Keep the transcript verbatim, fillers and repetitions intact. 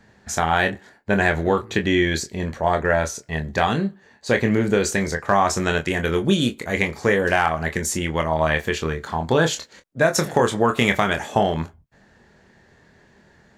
side. Then I have work to do's, in progress, and done. So I can move those things across. And then at the end of the week, I can clear it out and I can see what all I officially accomplished. That's, of course, working if I'm at home.